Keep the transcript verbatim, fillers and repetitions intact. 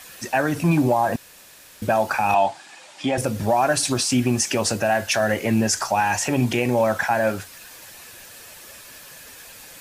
everything you want in bell cow. He has the broadest receiving skill set that I've charted in this class. Him and Gainwell are kind of